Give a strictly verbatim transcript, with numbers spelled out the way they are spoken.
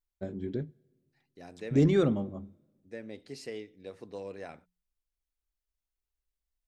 Eğlenceli. Yani demek Deniyorum ama. demek ki şey lafı doğru yani.